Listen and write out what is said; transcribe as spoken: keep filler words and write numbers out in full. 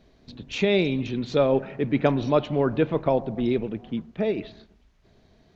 to change, and so it becomes much more difficult to be able to keep pace.